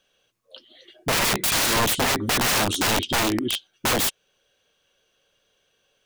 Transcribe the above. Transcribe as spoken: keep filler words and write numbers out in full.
Many parents make videos these days.